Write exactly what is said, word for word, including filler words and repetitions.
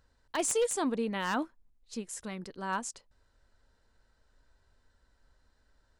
"I see somebody now!" she exclaimed at last.